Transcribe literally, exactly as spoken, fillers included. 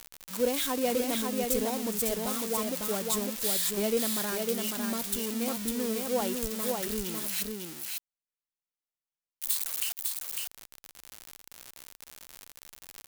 ngure haria rina munyitiro muthemba wa mukwanjo rina marangi matune blue white na green